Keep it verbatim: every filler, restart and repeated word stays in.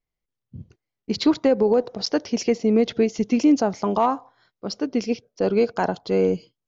Ичгүүртэй бөгөөд бусдад хэлэхээс эмээж буй сэтгэлийн зовлонгоо бусдад илгээх зорилгыг гаргажээ.